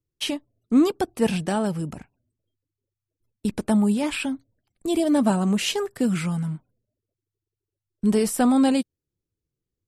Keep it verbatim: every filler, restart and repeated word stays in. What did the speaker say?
не подтверждала выбор. И потому Яша не ревновала мужчин к их женам. Да и само наличие